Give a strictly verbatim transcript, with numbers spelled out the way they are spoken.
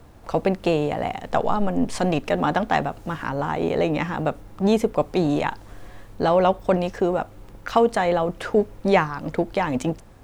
เขาเป็นเกย์แหละแต่ว่ามันสนิทกันมาตั้งแต่แบบมหาลัยอะไรเงี้ยค่ะแบบยี่สิบกว่าปีอะแล้วแล้วคนนี้คือแบบเข้าใจเราทุกอย่างทุกอย่างจริง